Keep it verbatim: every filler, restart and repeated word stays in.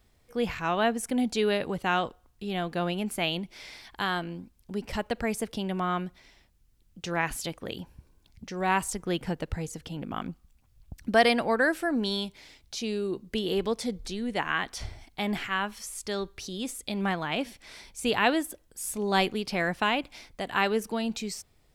how I was going to do it without, you know, going insane. Um, we cut the price of Kingdom Mom drastically, drastically cut the price of Kingdom Mom. But in order for me to be able to do that and have still peace in my life, see, I was slightly terrified that I was going to